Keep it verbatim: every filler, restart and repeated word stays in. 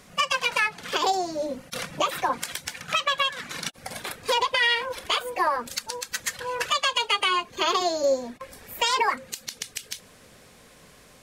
Hey, let's go. Here the bang. Let's go. Hey, xe đùa.